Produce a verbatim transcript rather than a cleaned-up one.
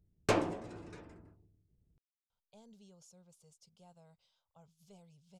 and V O services together are very, very